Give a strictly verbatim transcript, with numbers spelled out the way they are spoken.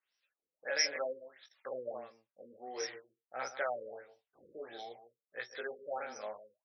Er enghraifft, bron yn fwy ar gael sylw edrych arno